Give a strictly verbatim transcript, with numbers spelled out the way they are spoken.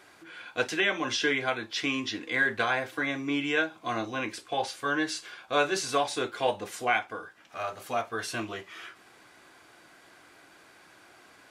Uh, today I'm going to show you how to change an air diaphragm media on a Lennox Pulse furnace. Uh, this is also called the flapper, uh, the flapper assembly.